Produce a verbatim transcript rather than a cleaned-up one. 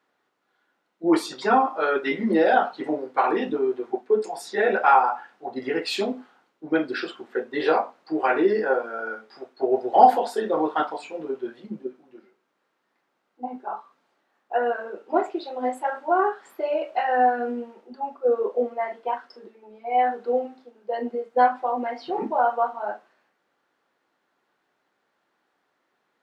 ou aussi bien euh, des lumières qui vont vous parler de, de vos potentiels à, ou des directions, ou même des choses que vous faites déjà pour aller, euh, pour, pour vous renforcer dans votre intention de, de vie ou de, ou de jeu. D'accord. Euh, moi, ce que j'aimerais savoir, c'est, euh, donc, euh, on a des cartes de lumière, donc, qui nous donnent des informations pour avoir... Euh,